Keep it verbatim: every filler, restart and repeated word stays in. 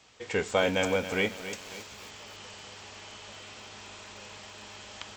three five nine one three.